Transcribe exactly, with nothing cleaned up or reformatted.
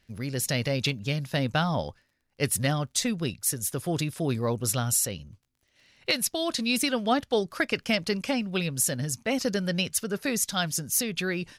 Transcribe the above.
real estate agent Yanfei Bao. It's now two weeks since the forty-four-year-old was last seen. In sport, New Zealand white ball cricket captain Kane Williamson has batted in the nets for the first time since surgery